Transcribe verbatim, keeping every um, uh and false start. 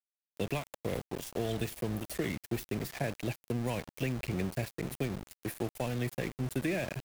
The black crow watched all this from the tree, twisting its head left and right, blinking and testing its wings, before finally taking to the air.